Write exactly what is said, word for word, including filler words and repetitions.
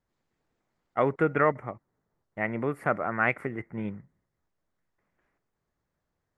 او تضربها. يعني بص، هبقى معاك في الاتنين.